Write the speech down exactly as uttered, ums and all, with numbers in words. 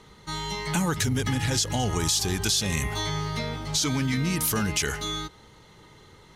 Our commitment has always stayed the same. So when you need furniture,